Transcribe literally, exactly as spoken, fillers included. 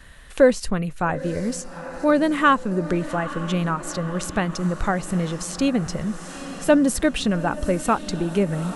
First twenty-five years, more than half of the brief life of Jane Austen, were spent in the parsonage of Steventon. Some description of that place ought to be given.